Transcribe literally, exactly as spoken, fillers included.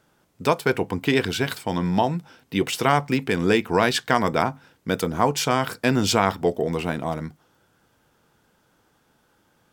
Dat werd op een keer gezegd van een man die op straat liep in Lake Rice, Canada, met een houtzaag en een zaagbok onder zijn arm.